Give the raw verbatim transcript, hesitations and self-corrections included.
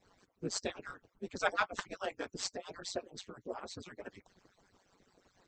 the standard, because I have a feeling that the standard settings for glasses are going to be